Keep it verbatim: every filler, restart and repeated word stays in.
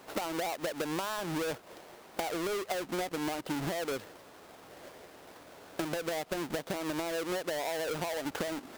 found out that the mine here at Lee opened up in nineteen hundred. And but I think by the time the mine opened up, they were already hauling train,